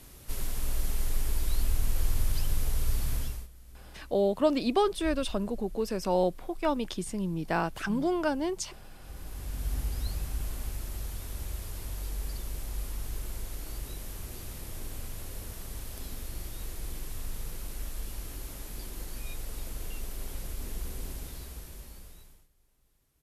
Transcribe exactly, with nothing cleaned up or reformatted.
어, 그런데 이번 주에도 전국 곳곳에서 폭염이 기승입니다. 당분간은 책